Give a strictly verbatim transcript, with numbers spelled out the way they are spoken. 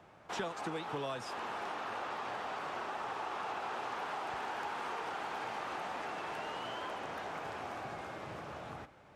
Chance to equalise.